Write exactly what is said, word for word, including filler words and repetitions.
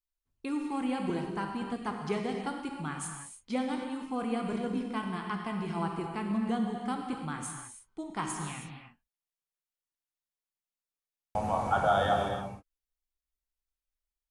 Euforia boleh, tapi tetap jaga Kamtibmas. Jangan euforia berlebih karena akan dikhawatirkan mengganggu Kamtibmas. Pungkasnya. Ada yang